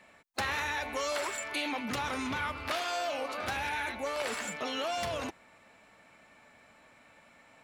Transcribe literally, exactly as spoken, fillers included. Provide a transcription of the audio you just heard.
Bad roads in my blood and my bones. Bad roads alone.